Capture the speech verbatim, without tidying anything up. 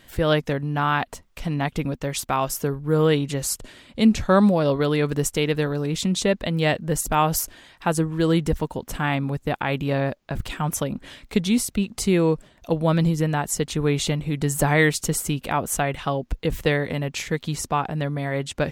feel like they're not connecting with their spouse. They're really just in turmoil really over the state of their relationship. And yet the spouse has a really difficult time with the idea of counseling. Could you speak to a woman who's in that situation who desires to seek outside help if they're in a tricky spot in their marriage, but